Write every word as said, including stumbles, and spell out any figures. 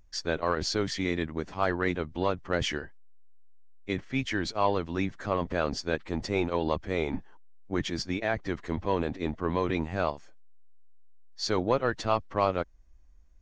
that are associated with high rate of blood pressure. It features olive leaf compounds that contain olapane, which is the active component in promoting health. So what are top products?